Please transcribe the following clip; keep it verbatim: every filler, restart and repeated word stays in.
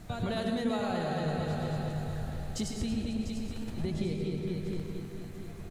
बड़े अजमेर वाला आया चिश्ती देखिए